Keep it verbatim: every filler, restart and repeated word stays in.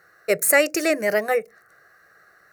വെബ്സൈറ്റിലെ നിറങ്ങൾ